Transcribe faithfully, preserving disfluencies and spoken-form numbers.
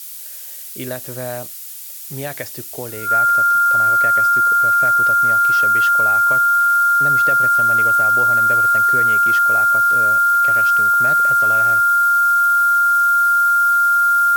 illetve mi elkezdtük kollégák, tehát tanárok elkezdtük felkutatni a kisebb iskolákat, nem is Debrecenben igazából, hanem Debrecen környéki iskolákat kerestünk meg, ezzel a lehet